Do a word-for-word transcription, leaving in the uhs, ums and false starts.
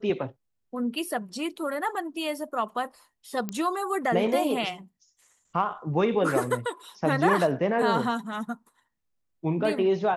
है पर। उनकी सब्जी थोड़े ना बनती है ऐसे प्रॉपर, सब्जियों में वो नहीं डलते नहीं, हैं। हाँ वही बोल रहा हूँ मैं, है ना। सब्जी में डलते हैं ना हाँ वो। हाँ हाँ हाँ। उनका नहीं। टेस्ट जो